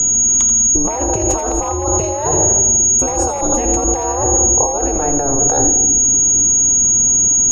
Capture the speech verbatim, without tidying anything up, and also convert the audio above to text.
Verb के third form होते हैं, प्लस ऑब्जेक्ट होता है और रिमाइंडर होता है।